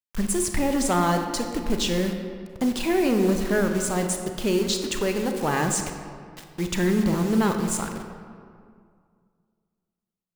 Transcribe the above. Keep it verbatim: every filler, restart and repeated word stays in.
Princess Parizade took the pitcher, and carrying with her besides the cage, the twig, and the flask, returned down the mountainside.